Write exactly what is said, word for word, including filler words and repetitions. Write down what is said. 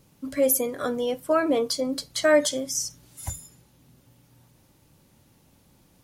in prison on the aforementioned charges.